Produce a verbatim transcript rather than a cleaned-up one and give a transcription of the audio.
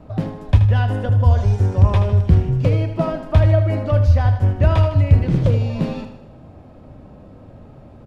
That's the police gone. Keep on firing gunshot down in the street.